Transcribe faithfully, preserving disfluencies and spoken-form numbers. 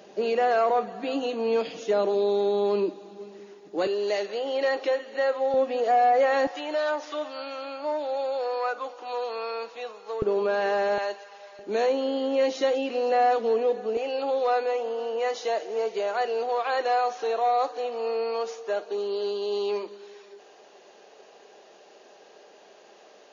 إِلَىٰ رَبِّهِمْ يُحْشَرُونَ وَالَّذِينَ كَذَّبُوا بِآيَاتِنَا صُمٌّ وَبُكْمٌ فِي الظُّلُمَاتِ مَن يَشَإِ اللَّهُ يُضْلِلْهُ وَمَن يَشَأْ يَجْعَلْهُ عَلَىٰ صِرَاطٍ مُّسْتَقِيمٍ